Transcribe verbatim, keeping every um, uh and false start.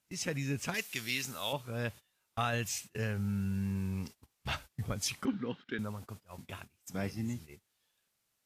ist ja diese Zeit gewesen auch, äh, als, ähm, ich meine, sie kommt noch, denn man kommt ja auch gar nichts. Weiß ich nicht.